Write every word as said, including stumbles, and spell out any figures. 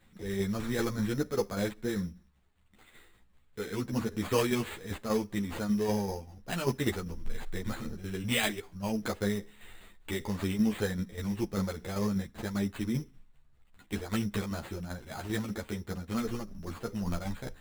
Eh, no sé si ya lo mencioné, pero para este eh, últimos episodios he estado utilizando, bueno, utilizando este, el diario, ¿no? Un café que conseguimos en, en un supermercado en el que se llama H E B, que se llama Internacional, así se llama el café Internacional, es una bolsita como naranja,